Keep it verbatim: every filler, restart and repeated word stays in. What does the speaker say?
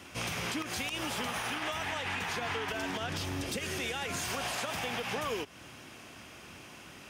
Two teams who do not like each other that much take the ice with something to prove.